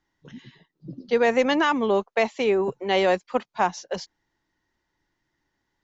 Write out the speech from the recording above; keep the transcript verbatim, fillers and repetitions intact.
Dyw e ddim yn amlwg beth yw neu oedd pwrpas y stori.